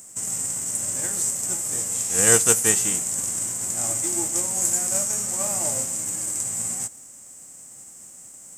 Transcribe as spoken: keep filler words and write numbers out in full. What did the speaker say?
There's the fish. There's the fishy. Now he will go in that oven well.